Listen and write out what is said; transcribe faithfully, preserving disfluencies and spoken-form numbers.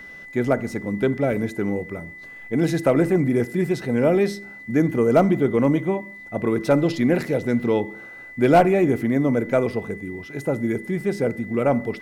que es la que se contempla en este nuevo plan. En él se establecen directrices generales dentro del ámbito económico, aprovechando sinergias dentro del área y definiendo mercados objetivos. Estas directrices se articularán posteriormente